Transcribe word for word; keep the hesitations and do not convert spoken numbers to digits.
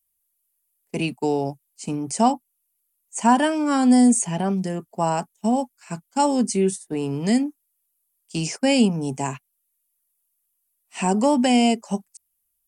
그리고 친척, 사랑하는 사람들과 더 가까워질 수 있는 기회입니다. 학업에 걱정